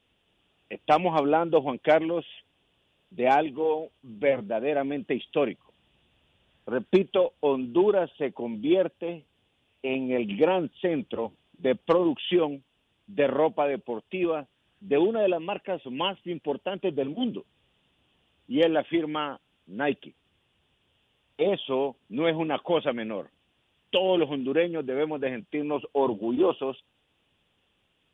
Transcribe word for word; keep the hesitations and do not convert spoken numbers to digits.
Estamos hablando, Juan Carlos, de algo verdaderamente histórico. Repito, Honduras se convierte en el gran centro de producción de ropa deportiva de una de las marcas más importantes del mundo, y es la firma Nike. Eso no es una cosa menor. Todos los hondureños debemos de sentirnos orgullosos